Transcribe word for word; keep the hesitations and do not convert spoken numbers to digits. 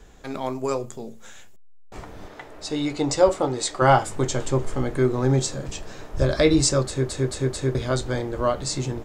and on Whirlpool. So you can tell from this graph, which I took from a Google image search, that A D C L two two two two has been the right decision.